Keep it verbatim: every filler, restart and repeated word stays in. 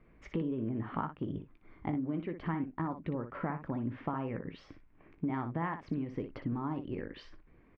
skating and hockey, and wintertime outdoor crackling fires. Now that's music to my ears.